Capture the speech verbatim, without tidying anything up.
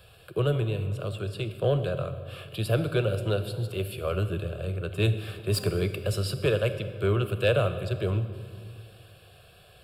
underminere hendes autoritet foran datteren. Fordi hvis han begynder sådan at synes, det er fjollet det der, ikke? Eller det, det skal du ikke, altså så bliver det rigtig bøvlet for datteren, fordi så bliver hun